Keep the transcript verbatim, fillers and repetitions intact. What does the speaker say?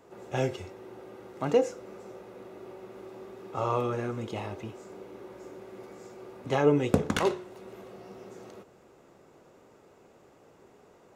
Okay. Want this? Oh, that'll make you happy. That'll make you... Oh!